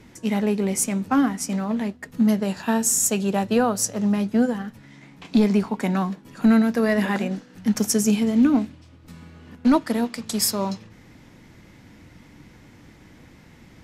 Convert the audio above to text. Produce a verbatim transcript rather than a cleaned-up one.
ir a la iglesia en paz, you know, like, ¿me dejas seguir a Dios? Él me ayuda. Y él dijo que no. Dijo, no, no te voy a dejar ir. Entonces dije de no. No creo que quiso